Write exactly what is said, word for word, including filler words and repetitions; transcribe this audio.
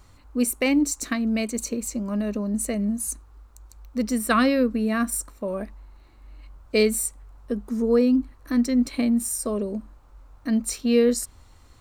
We spend time meditating on our own sins. The desire we ask for is a growing and intense sorrow and tears